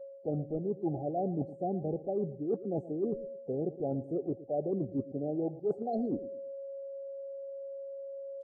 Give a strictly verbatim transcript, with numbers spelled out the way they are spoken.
Company तुम्हाला नुकसान भरपाई देत नसेल तर त्यांचे उत्पादन विकण्यायोग्यच नाही.